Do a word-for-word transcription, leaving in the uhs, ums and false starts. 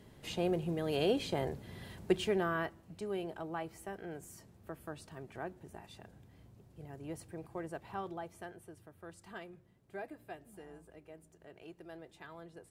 Shame and humiliation, but you're not doing a life sentence for first-time drug possession. You know, the U S Supreme Court has upheld life sentences for first-time drug offenses against an Eighth Amendment challenge that